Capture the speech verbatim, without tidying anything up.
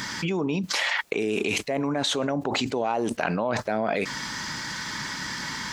Uyuni eh, está en una zona un poquito alta, ¿no? Está... Eh,